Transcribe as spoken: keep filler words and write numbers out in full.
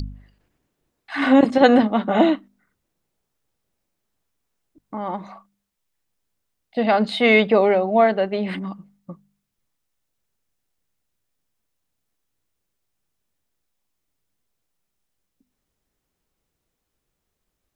真的吗？哦，就想去有人味儿的地方。